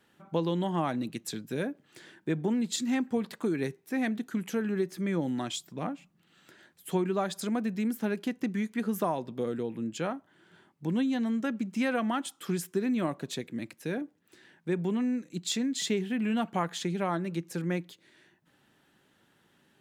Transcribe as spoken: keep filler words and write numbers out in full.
balonu haline getirdi. Ve bunun için hem politika üretti hem de kültürel üretime yoğunlaştılar. Soylulaştırma dediğimiz hareket de büyük bir hız aldı böyle olunca. Bunun yanında bir diğer amaç turistleri New York'a çekmekti. Ve bunun için şehri Luna Park şehir haline getirmek